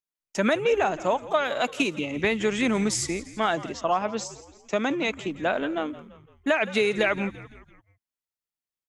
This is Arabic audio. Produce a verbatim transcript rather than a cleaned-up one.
تمني لا اتوقع اكيد يعني بين جورجينيو وميسي ما ادري صراحه، بس تمني اكيد لا، لانه لاعب جيد لاعب